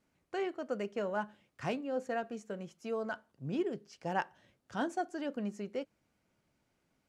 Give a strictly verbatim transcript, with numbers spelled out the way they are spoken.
ということで今日は開業セラピストに必要な見る力、観察力について